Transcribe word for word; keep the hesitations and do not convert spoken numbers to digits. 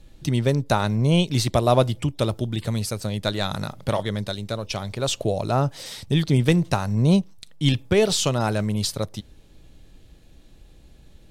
ultimi vent'anni lì si parlava di tutta la pubblica amministrazione italiana, però ovviamente all'interno c'è anche la scuola. Negli ultimi vent'anni il personale amministrativo